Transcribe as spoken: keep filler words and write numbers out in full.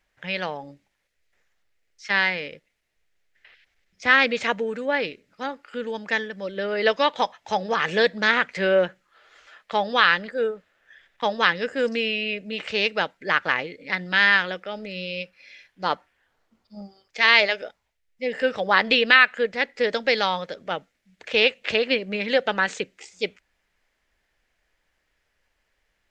ให้ลองใช่ใช่มีชาบูด้วยก็คือรวมกันหมดเลยแล้วก็ของของหวานเลิศมากเธอของหวานคือของหวานก็คือมีมีเค้กแบบหลากหลายอันมากแล้วก็มีแบบอืมใช่แล้วก็นี่คือของหวานดีมากคือถ้าเธอต้องไปลองแต่แบบเค้กเค้กนี่มีให้เลือกประมาณสิบสิบ